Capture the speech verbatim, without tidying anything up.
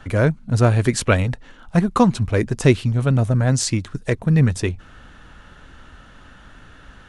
ago, as I have explained, I could contemplate the taking of another man's seat with equanimity.